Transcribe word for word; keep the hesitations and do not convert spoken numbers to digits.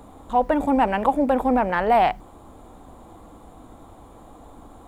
เขาเป็นคนแบบนั้นก็คงเป็นคนแบบนั้นแหละ